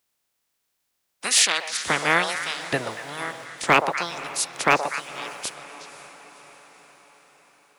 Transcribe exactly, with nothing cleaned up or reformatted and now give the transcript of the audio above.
This shark is primarily found in the warm, tropical and subtropical waters